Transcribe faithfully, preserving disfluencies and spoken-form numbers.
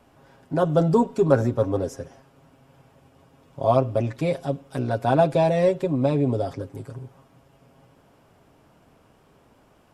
ना बंदूक की मर्जी पर मुनहसर है, और बल्कि अब अल्लाह ताला कह रहे हैं कि मैं भी मुदाखलत नहीं करूँगा।